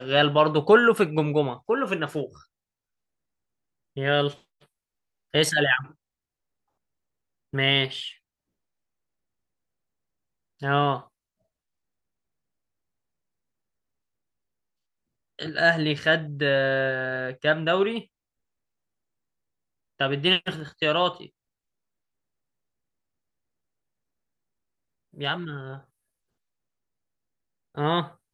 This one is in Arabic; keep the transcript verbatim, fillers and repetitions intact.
شغال برضو، كله في الجمجمة، كله في النافوخ. يلا. اسأل يا عم. ماشي. اه. الأهلي خد آه، كام دوري؟ طب اديني اختياراتي. يا عم. اه.